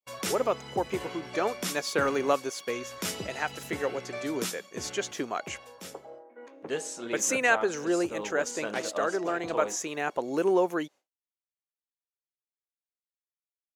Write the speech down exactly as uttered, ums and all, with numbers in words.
What about the poor people who don't necessarily love this space and have to figure out what to do with it? It's just too much. This but C NAP is really interesting. I started learning about C NAP a little over a